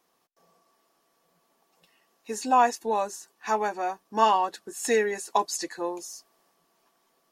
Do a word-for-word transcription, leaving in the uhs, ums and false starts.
His life was, however, marred with serious obstacles.